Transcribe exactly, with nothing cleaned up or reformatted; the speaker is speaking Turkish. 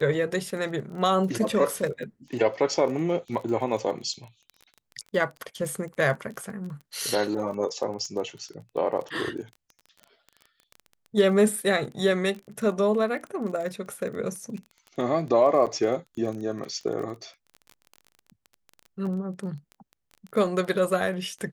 Ya da işte ne bileyim mantı çok Yaprak, severim. yaprak sarma mı, ma- lahana sarması mı? Yap, kesinlikle yaprak sarma. Ben lahana sarmasını daha çok seviyorum. Daha rahat oluyor diye. Yemes yani yemek tadı olarak da mı daha çok seviyorsun? Aha, daha rahat ya. Yan yemesi de rahat. Anladım. Bu konuda biraz ayrıştık.